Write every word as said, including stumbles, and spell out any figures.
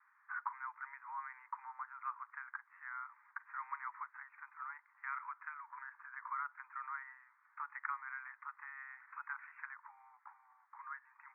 Cum ne-au primit oamenii, cum am ajuns la hotel, câți, câți români au fost aici pentru noi, iar hotelul cum este decorat pentru noi, toate camerele, toate, toate afișele cu, cu, cu noi din timp.